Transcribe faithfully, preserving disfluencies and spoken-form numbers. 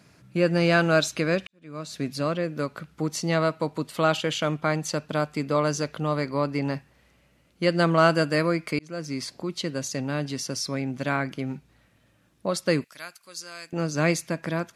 Jedne januarske večeri u osvit zore, dok pucnjava poput flaše šampanjca prati dolazak nove godine, jedna mlada devojka izlazi iz kuće da se nađe sa svojim dragim. Ostaju kratko zajedno, zaista kratko,